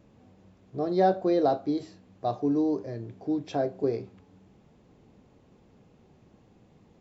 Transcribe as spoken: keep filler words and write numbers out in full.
Nonya Kueh Lapis bahulu and Ku Chai Kueh